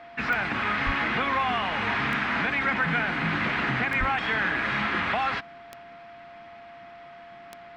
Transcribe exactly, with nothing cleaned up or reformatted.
Lurol, Minnie Riperton, Kenny Rogers, Boston.